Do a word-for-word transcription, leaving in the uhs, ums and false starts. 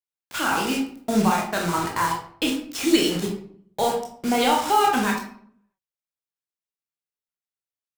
härlig om varför man är äcklig. Och när jag hör de här